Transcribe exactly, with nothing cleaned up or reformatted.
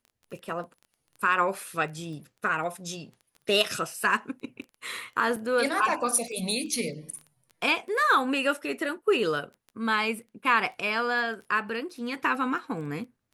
aquela farofa de farofa de terra, sabe? As duas. E não atacou sua rinite? É, não, amiga, eu fiquei tranquila. Mas, cara, ela, a branquinha tava marrom, né?